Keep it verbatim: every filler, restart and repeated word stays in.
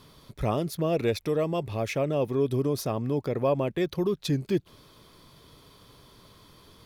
ફ્રાન્સમાં રેસ્ટોરાંમાં ભાષાના અવરોધોનો સામનો કરવા માટે થોડો ચિંતિત.